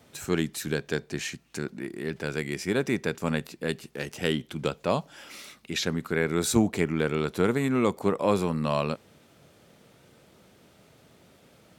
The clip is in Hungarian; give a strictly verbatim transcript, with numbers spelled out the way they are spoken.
föl itt született, és itt élte az egész életét, tehát van egy, egy, egy helyi tudata, és amikor erről szó kerül erről a törvényről, akkor azonnal